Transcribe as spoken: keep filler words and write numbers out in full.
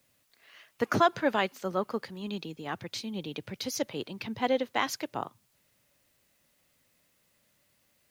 The club provides the local community the opportunity to participate in competitive basketball.